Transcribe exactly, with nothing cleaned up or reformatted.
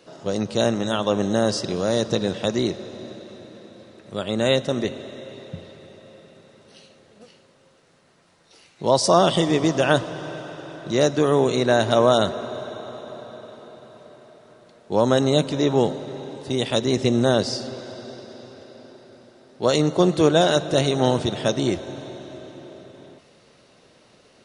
وإن كان من أعظم الناس رواية للحديث وعناية به. وصاحب بدعة يدعو إلى هواه، ومن يكذب في حديث الناس، وإن كنت لا أتهمه في الحديث